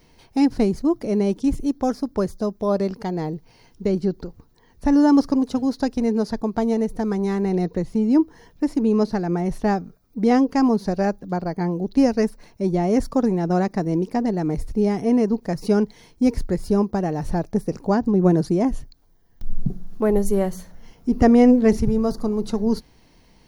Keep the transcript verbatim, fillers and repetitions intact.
en Facebook, en X y por supuesto por el canal de YouTube. Saludamos con mucho gusto a quienes nos acompañan esta mañana en el Presidium. Recibimos a la maestra Bianca Montserrat Barragán Gutiérrez. Ella es coordinadora académica de la Maestría en Educación y Expresión para las Artes del C U A D. Muy buenos días. Buenos días. Y también recibimos con mucho gusto